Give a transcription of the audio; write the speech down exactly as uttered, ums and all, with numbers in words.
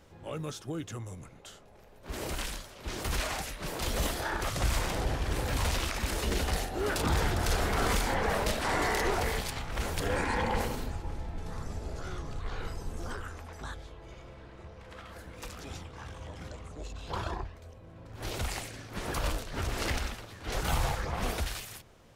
I must wait a moment.